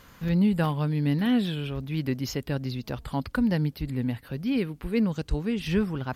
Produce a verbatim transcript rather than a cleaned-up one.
Bienvenue dans Remue Ménage, aujourd'hui de dix-sept heures à dix-huit heures trente comme d'habitude le mercredi, et vous pouvez nous retrouver, je vous le rappelle,